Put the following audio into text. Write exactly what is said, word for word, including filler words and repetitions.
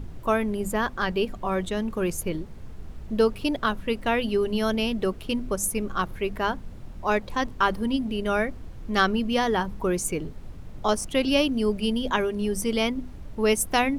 কৰ নিজা আদেশ অৰ্জন কৰিছিল। দক্ষিণ আফ্ৰিকাৰ ইউনিয়নে দক্ষিণ পশ্চিম আফ্ৰিকা অৰ্থাৎ আধুনিক দিনৰ নামিবিয়া লাভ কৰিছিল। অষ্ট্ৰেলিয়াই নিউ গিনি আৰু নিউজিলেণ্ড ৱেষ্টাৰ্ণ